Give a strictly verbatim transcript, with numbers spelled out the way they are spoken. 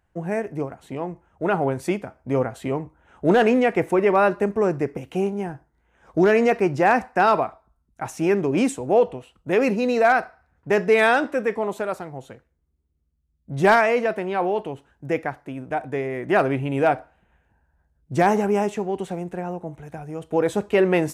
mujer de oración, una jovencita de oración, una niña que fue llevada al templo desde pequeña, una niña que ya estaba haciendo, hizo votos de virginidad desde antes de conocer a San José. Ya ella tenía votos de castidad, de, ya, de virginidad. Ya ella había hecho votos, se había entregado completa a Dios. Por eso es que el mensaje